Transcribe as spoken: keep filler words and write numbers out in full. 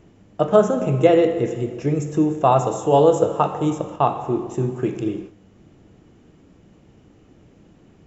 a person can get it if he drinks too fast or swallows a hard piece of hard food too quickly